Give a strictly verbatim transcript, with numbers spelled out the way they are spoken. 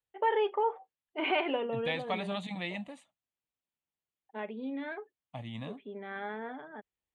Fue rico. El olor de Entonces, los ¿cuáles son los ingredientes? Harina Harina, refinada,